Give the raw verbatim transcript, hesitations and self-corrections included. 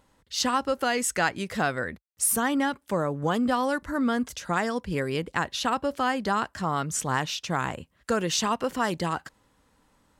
Shopify's got you covered. Sign up for a one dollar per month trial period at shopify.com slash try. Go to shopify dot com.